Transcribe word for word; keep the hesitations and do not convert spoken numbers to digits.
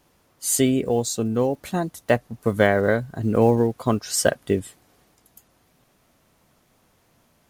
See also Norplant Depo-Provera, an oral contraceptive.